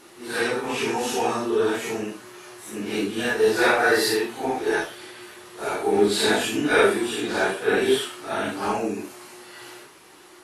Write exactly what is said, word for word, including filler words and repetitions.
E aí eu continuo suando durante um, um tempinho até desaparecer por completo. Tá? Como eu disse antes, nunca vi utilidade para isso, tá? Então